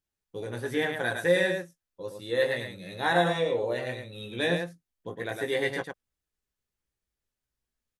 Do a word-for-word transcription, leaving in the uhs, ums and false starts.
porque no sé si es en francés, o si es en, en árabe, o es en inglés, porque la serie es hecha